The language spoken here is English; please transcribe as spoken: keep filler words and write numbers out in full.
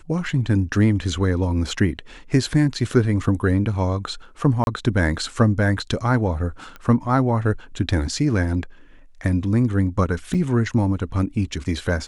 Washington dreamed his way along the street, his fancy flitting from grain to hogs, from hogs to banks, from banks to Eyewater, from Eyewater to Tennessee land, and lingering but a feverish moment upon each of these fascinating